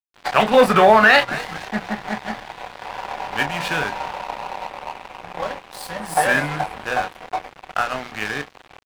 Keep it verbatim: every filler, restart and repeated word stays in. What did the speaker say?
Don't close the door on that! Maybe you should. What? Sin, Sin, death. I don't get it.